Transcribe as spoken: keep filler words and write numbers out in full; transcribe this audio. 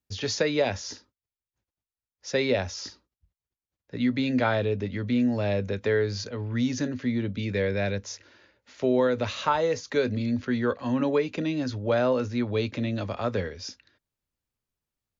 Just say yes. Say yes. That you're being guided, that you're being led, that there's a reason for you to be there, that it's for the highest good, meaning for your own awakening as well as the awakening of others.